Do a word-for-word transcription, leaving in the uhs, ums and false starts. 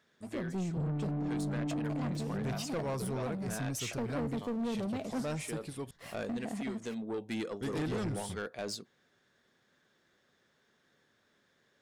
very short post-match interviews where it asks about the match, uh, and then a few of them will be a little bit longer as